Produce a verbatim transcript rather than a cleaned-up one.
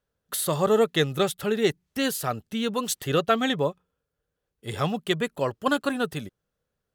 ସହରର କେନ୍ଦ୍ରସ୍ଥଳୀରେ ଏତେ ଶାନ୍ତି ଏବଂ ସ୍ଥିରତା ମିଳିବ, ଏହା ମୁଁ କେବେ କଳ୍ପନା କରି ନଥିଲି।